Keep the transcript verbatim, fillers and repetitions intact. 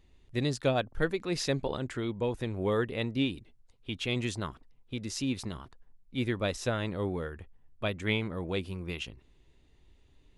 Then is God perfectly simple and true both in word and deed. He changes not, he deceives not, either by sign or word, by dream or waking vision.